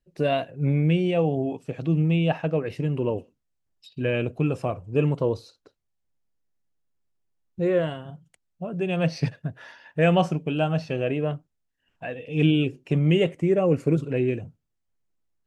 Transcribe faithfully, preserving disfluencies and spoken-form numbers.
مية وفي حدود مية حاجة وعشرين دولار ل- لكل فرد، ده المتوسط. هي هو الدنيا ماشية. هي مصر كلها ماشية غريبة، الكمية كتيرة والفلوس قليلة.